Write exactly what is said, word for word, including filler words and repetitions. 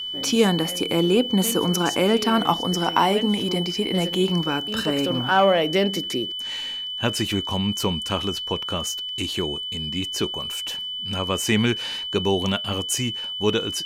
dass die Erlebnisse unserer Eltern auch unsere eigene Identität in der Gegenwart prägen. Herzlich willkommen zum Tachles-Podcast Echo in die Zukunft. Nawaz Semel, geborene Arzi, wurde als